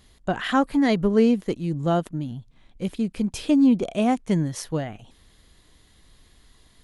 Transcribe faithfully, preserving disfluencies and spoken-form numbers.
But how can I believe that you love me if you continue to act in this way?